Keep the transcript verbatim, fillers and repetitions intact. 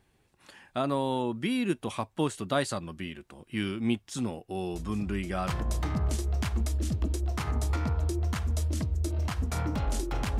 あのビールと発泡酒と第三のビールというみっつの分類がある。